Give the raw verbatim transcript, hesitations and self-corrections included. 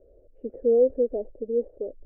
She curled her fastidious lips.